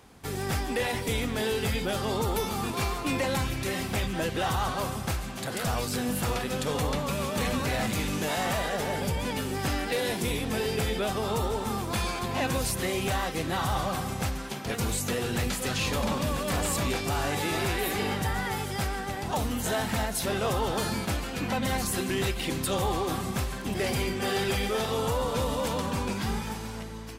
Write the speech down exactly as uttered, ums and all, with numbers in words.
Der Himmel über Rom, der lachte himmelblau, da draußen vor dem Turm, denn der Himmel, der Himmel über Rom, er wusste ja genau, er wusste längst ja schon, dass wir beide unser Herz verloren, beim ersten Blick im Ton, der Himmel über Rom.